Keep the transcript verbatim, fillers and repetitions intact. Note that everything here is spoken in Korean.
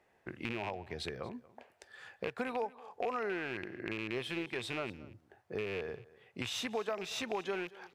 인용하고 계세요. 그리고 오늘 예수님께서는 이 십오 장 십오 절